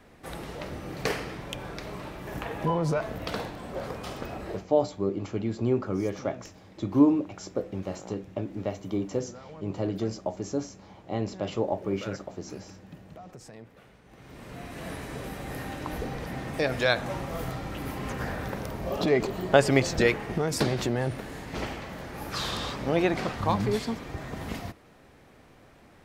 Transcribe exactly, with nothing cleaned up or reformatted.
What was that? The force will introduce new career tracks to groom expert investi investigators, intelligence officers, and special operations officers. About the same. Hey, I'm Jack. Jake. Nice to meet you, Jake. Nice to meet you, man. Want to get a cup of coffee or something?